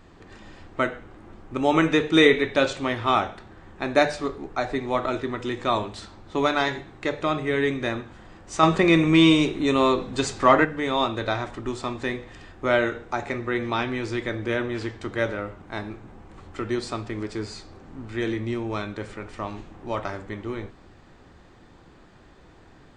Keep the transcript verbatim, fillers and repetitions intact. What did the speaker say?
But the moment they played, it touched my heart, and that's I think what ultimately counts. So when I kept on hearing them, something in me, you know, just prodded me on that I have to do something where I can bring my music and their music together and produce something which is really new and different from what I have been doing.